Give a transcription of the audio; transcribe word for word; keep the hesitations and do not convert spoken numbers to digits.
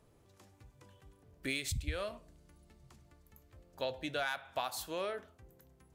paste here, copy the app password,